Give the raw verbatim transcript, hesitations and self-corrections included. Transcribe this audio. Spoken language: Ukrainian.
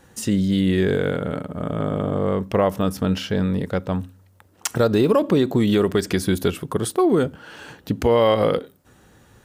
цієї е, прав нацменшин, яка там Рада Європи, яку Європейський Союз теж використовує. Типа,